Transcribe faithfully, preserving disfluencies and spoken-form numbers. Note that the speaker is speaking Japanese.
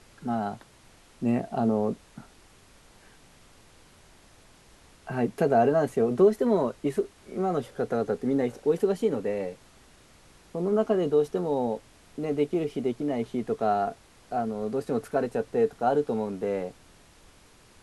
まあね、あの、はい、ただあれなんですよ。どうしてもいそ、今の方々ってみんなお忙しいので、その中でどうしても、ね、できる日できない日とか、あの、どうしても疲れちゃってとかあると思うんで、